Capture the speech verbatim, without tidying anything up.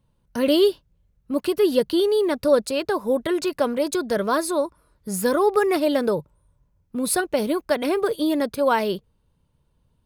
अड़े! मूंखे त यक़ीन ई नथो अचे त होटल जे कमिरे जो दरवाज़ो ज़रो बि न हिलंदो। मूं सां पहिरियों कॾहिं बि इएं न थियो आहे।